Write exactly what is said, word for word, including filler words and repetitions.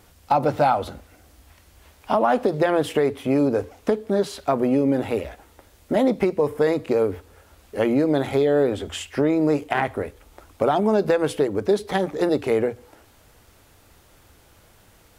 of a thousand. I'd like to demonstrate to you the thickness of a human hair. Many people think of a human hair as extremely accurate, but I'm going to demonstrate with this tenth indicator